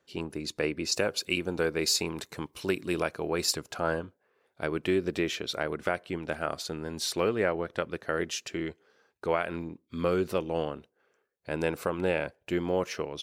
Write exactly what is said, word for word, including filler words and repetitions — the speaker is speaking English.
Taking these baby steps, even though they seemed completely like a waste of time, I would do the dishes, I would vacuum the house, and then slowly I worked up the courage to go out and mow the lawn. And then from there, do more chores,